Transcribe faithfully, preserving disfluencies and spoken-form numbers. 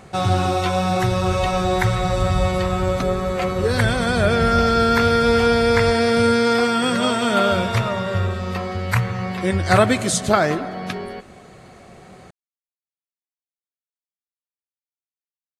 In Arabic style,